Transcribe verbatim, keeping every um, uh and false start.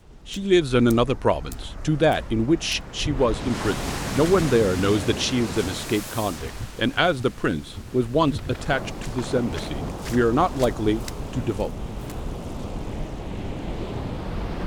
She lives in another province to that in which she was imprisoned. No one there knows that she is an escaped convict, and as the prince was once attached to this embassy, we are not likely to divulge.